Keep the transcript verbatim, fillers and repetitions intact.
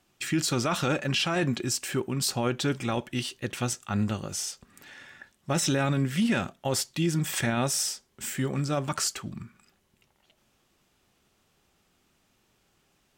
Viel zur Sache. Entscheidend ist für uns heute, glaube ich, etwas anderes. Was lernen wir aus diesem Vers für unser Wachstum?